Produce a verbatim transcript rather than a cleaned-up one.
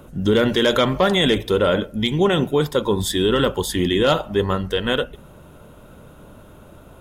Durante la campaña electoral, ninguna encuesta consideró la posibilidad de mantener